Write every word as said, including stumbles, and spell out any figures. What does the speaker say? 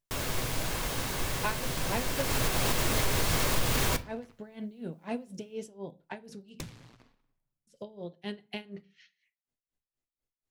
I, I, was, I was brand new. I was days old. I was weeks old. And, and